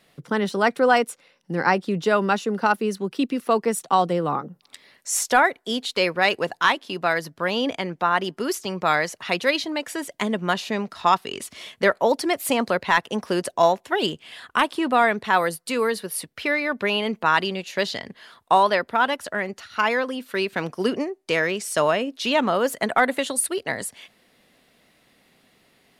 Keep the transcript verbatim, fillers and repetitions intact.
replenish electrolytes, and their I Q Joe mushroom coffees will keep you focused all day long. Start each day right with I Q Bar's brain and body boosting bars, hydration mixes, and mushroom coffees. Their ultimate sampler pack includes all three. I Q Bar empowers doers with superior brain and body nutrition. All their products are entirely free from gluten, dairy, soy, G M Os, and artificial sweeteners.